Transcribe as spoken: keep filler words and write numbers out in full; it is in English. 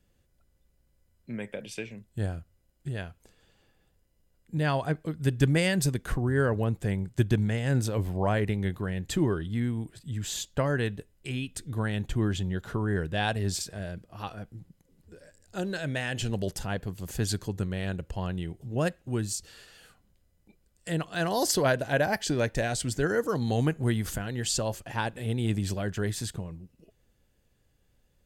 make that decision. Yeah. Yeah. Now, I, the demands of the career are one thing. The demands of riding a Grand Tour. You you started eight Grand Tours in your career. That is an uh, unimaginable type of a physical demand upon you. What was, and and also I'd I'd actually like to ask, was there ever a moment where you found yourself at any of these large races going,